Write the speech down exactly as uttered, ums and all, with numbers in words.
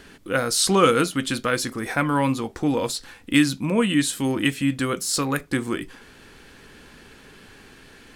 uh, slurs, which is basically hammer-ons or pull-offs, is more useful if you do it selectively.